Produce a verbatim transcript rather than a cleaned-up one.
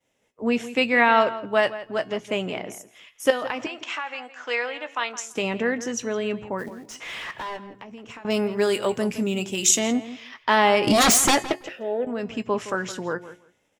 we figure out what what the thing is. So I think having clearly defined standards is really important. Um, I think having really open communication, uh, you set the tone when people first work